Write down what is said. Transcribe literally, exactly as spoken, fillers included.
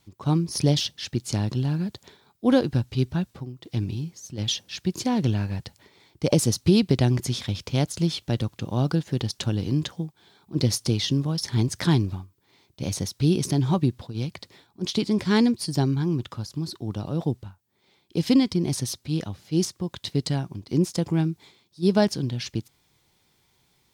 com slash spezialgelagert oder über paypal.me slash spezialgelagert. Der S S P bedankt sich recht herzlich bei Doktor Orgel für das tolle Intro und der Station Voice Heinz Kreinbaum. Der S S P ist ein Hobbyprojekt und steht in keinem Zusammenhang mit Kosmos oder Europa. Ihr findet den S S P auf Facebook, Twitter und Instagram jeweils unter Spezialgelagert.